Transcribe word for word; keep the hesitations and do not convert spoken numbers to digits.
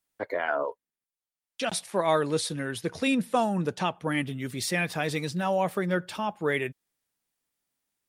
Check out. Just for our listeners, the Clean Phone, the top brand in U V sanitizing, is now offering their top-rated